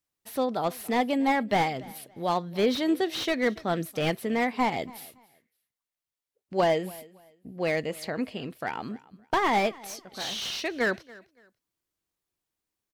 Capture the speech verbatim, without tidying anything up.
nestled all snug in their beds, while visions of sugar plums dance in their heads, was where this term came from. But okay. sugar